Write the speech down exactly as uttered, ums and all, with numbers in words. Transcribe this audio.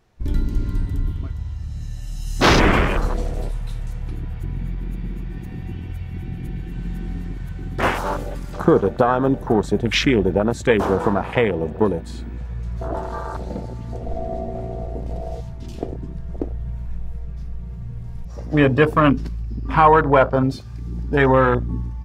Could a diamond corset have shielded Anastasia from a hail of bullets? We had different powered weapons. They were